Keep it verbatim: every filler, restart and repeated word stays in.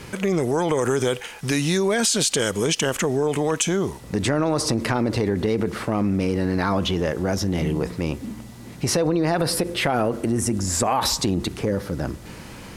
the world order that the U S established after World War Two. The journalist and commentator David Frum made an analogy that resonated with me. He said, when you have a sick child, it is exhausting to care for them.